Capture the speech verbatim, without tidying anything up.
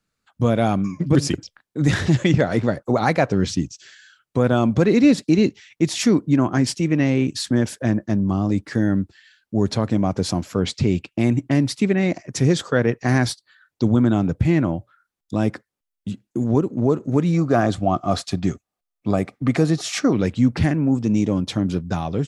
But um, but, receipts. Yeah, right. Well, I got the receipts. But um, but it is it is it's true. You know, I Stephen A. Smith and and Molly Qerim were talking about this on First Take, and and Stephen A., to his credit, asked the women on the panel, like, what what what do you guys want us to do? Like, because it's true, like you can move the needle in terms of dollars.